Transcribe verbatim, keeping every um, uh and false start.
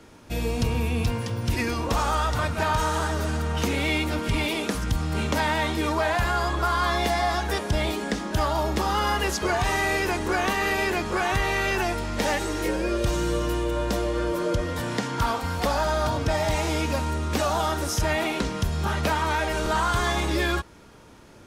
You are my God, King of kings, Emmanuel, my everything. No one is greater, greater, greater than you. Alpha, Omega, you're the same. My God, in line, you